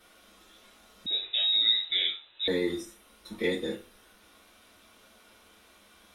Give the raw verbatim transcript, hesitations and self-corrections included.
Days together.